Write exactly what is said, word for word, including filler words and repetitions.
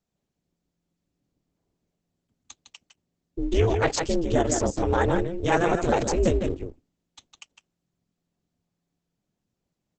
biyu a cikin biyar sau tamanin ya zama talatin da biyu.